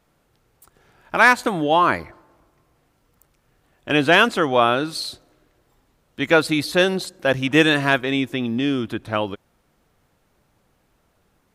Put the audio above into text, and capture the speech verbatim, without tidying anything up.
And I asked him why. And his answer was, because he sensed that he didn't have anything new to tell the